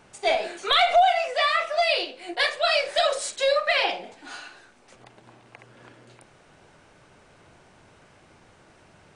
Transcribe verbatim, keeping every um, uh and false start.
State. My point exactly! That's why it's so stupid!